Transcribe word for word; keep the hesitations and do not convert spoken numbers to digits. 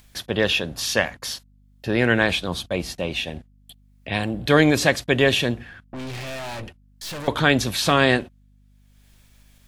Expedition six to the International Space Station. And during this expedition, we had several kinds of science